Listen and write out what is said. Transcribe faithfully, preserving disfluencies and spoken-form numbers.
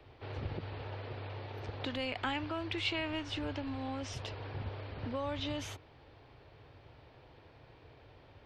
Today I am going to share with you the most gorgeous